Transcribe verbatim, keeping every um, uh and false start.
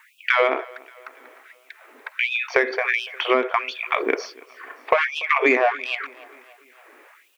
the section comes into this. First we have